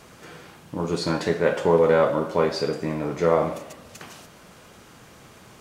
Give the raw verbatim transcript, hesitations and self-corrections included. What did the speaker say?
We're just going to take that toilet out and replace it at the end of the job.